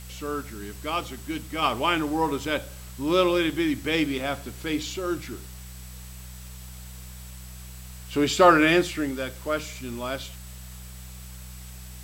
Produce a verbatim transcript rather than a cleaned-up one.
surgery? If God's a good God, why in the world does that little itty bitty baby have to face surgery? So he started answering that question last